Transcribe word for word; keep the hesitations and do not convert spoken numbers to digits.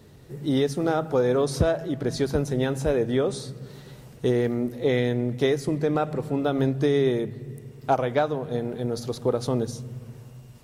Y es una poderosa y preciosa enseñanza de Dios, eh, en que es un tema profundamente arraigado en, en nuestros corazones.